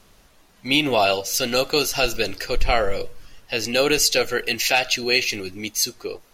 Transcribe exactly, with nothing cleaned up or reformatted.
Meanwhile, Sonoko's husband, Kotaro, has noticed of her infatuation with Mitsuko.